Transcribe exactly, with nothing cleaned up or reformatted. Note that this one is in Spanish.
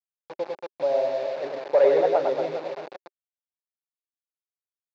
por ahí de la pandemia.